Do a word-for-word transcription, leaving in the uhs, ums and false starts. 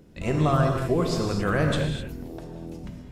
Inline four-cylinder engine.